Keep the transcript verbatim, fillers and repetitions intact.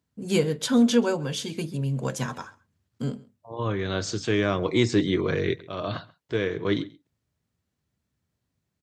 也称之为我们是一个移民国家吧。嗯。哦，原来是这样，我一直以为，呃，对，我以